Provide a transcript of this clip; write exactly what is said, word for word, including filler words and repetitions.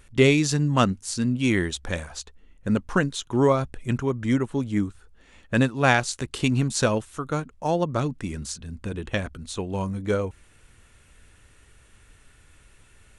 Days and months and years passed, and the prince grew up into a beautiful youth, and at last the king himself forgot all about the incident that had happened so long ago.